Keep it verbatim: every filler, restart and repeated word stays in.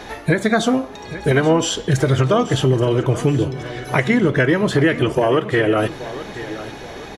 En este caso tenemos este resultado, que son los dados de confundo. Aquí lo que haríamos sería que el jugador que la